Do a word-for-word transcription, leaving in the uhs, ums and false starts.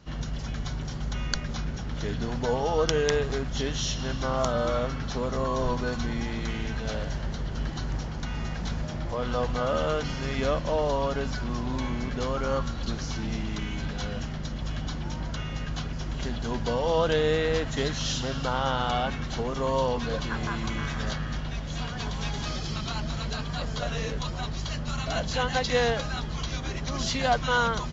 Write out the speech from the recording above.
که دوباره چشم من تو رو ببینه. حالا من یه آرزو دارم تو سینه که دوباره چشم من تو رو ببینه. هرچند اگه چی حتما